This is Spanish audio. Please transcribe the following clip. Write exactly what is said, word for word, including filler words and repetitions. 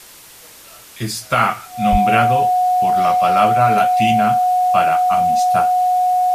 Está nombrado por la palabra latina para amistad.